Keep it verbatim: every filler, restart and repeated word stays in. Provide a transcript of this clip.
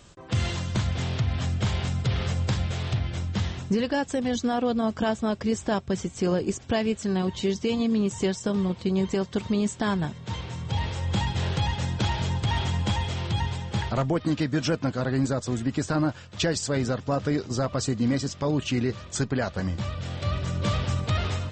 Делегация Международного Красного Креста посетила исправительное учреждение Министерства внутренних дел Туркменистана. Работники бюджетных организаций Узбекистана часть своей зарплаты за последний месяц получили цыплятами.